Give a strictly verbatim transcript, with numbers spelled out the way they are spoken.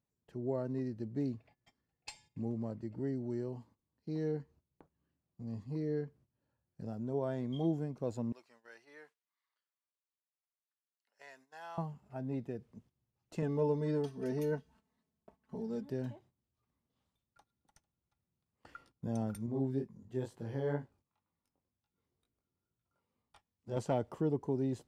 to where I needed to be. Move my degree wheel here and then here. And I know I ain't moving because I'm looking right here. And now I need that ten millimeter right here. Hold that there. Now I moved it just a hair. That's how critical these